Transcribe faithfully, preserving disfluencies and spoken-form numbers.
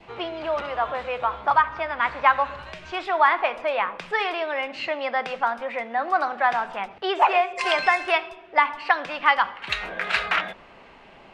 冰又绿的灰飞霜。走吧，现在拿去加工。其实玩翡翠呀，最令人痴迷的地方就是能不能赚到钱，一千变三千。来，上机开港。